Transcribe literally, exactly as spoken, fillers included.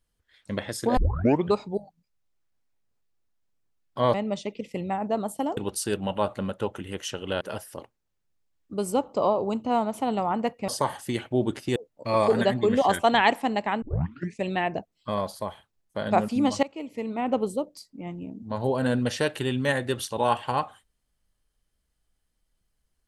يعني بحس الأكل وبرضه حبوب، اه كمان مشاكل في المعدة مثلا. بتصير مرات لما تاكل هيك شغلات تأثر. بالظبط اه. وانت مثلا لو عندك صح، في حبوب كثير. اه فوق انا ده عندي كله، اصلا انا مشاكل. عارفة انك عندك في المعدة، اه صح، فانه ففي لما مشاكل في المعدة بالظبط يعني. ما هو انا المشاكل المعدة بصراحة